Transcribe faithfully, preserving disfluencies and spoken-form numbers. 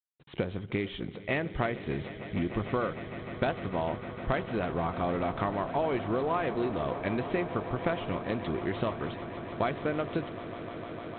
specifications, and prices you prefer. Best of all, prices at rock auto dot com are always reliably low, and the same for professional and do-it-yourselfers. Why spend up to